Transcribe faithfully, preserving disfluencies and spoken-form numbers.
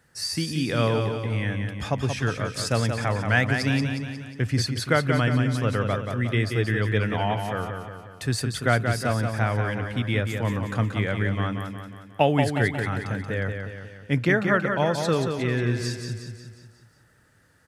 C E O and publisher of Selling Power Magazine. If you subscribe to my newsletter, about three days later you'll get an offer to subscribe to Selling Power in a P D F form and come to you every month. Always great content there. And Gerhard also is